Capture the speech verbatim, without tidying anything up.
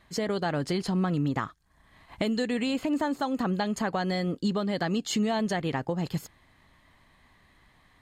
제로 다뤄질 전망입니다. 앤드류 리 생산성 담당 차관은 이번 회담이 중요한 자리라고 밝혔습니다.